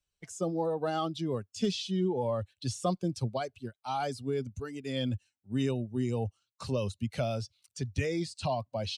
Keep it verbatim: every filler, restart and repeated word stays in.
somewhere around you, or tissue, or just something to wipe your eyes with. Bring it in real, real close, because today's talk by